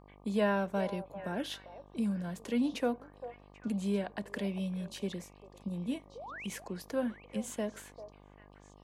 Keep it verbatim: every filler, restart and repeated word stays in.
Я Варя Кубаш, и у нас тройничок, где откровение через книги, искусство и секс.